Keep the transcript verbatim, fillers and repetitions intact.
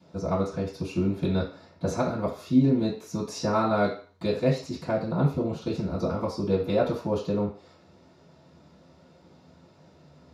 das Arbeitsrecht so schön finde, das hat einfach viel mit sozialer Gerechtigkeit in Anführungsstrichen, also einfach so der Wertevorstellung